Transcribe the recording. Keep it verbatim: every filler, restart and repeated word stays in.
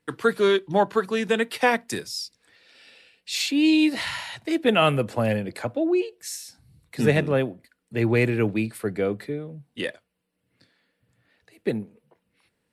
prickly, more prickly than a cactus. She, they've been on the planet a couple weeks because mm-hmm. they had like they waited a week for Goku. Yeah, they've been.